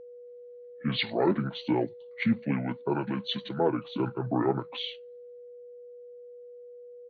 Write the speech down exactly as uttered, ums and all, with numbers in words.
His writing dealt chiefly with annelid systematics and embryonics.